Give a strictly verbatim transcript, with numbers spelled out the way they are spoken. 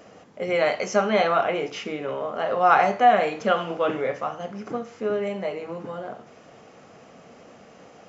as in like it's something I want I need to train lor like !wah! everytime I cannot move on very fast like people fail then like they move on lah